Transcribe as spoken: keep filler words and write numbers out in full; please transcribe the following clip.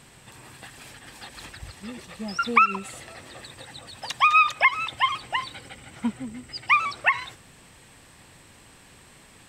Yeah, please.